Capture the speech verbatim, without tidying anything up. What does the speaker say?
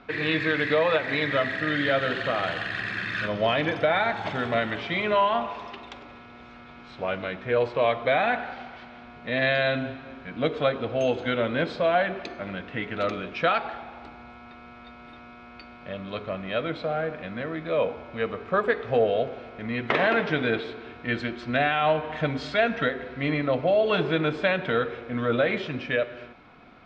Easier to go, that means I'm through the other side. I'm going to wind it back, turn my machine off, slide my tailstock back, and it looks like the hole is good on this side. I'm going to take it out of the chuck and look on the other side, and there we go. We have a perfect hole, and the advantage of this is it's now concentric, meaning the hole is in the center in relationship